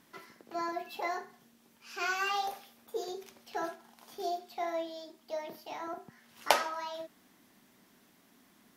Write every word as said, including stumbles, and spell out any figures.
Bonjour. Hi, teacher, teacher, yourself. How are you?